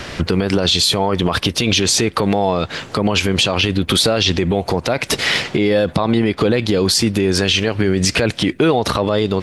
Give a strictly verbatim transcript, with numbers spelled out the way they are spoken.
le domaine de la gestion et du marketing, je sais comment euh, comment je vais me charger de tout ça, j'ai des bons contacts et euh, parmi mes collègues, il y a aussi des ingénieurs biomédicaux qui eux ont travaillé dans